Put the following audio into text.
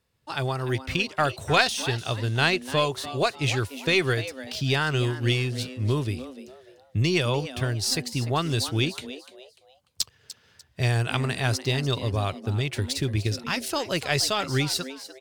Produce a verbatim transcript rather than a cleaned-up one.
I want to repeat our question of the night, folks. What is your favorite Keanu Reeves movie? Neo turned sixty-one this week. And I'm going to ask Daniel about The Matrix, too, because I felt like I saw it recently.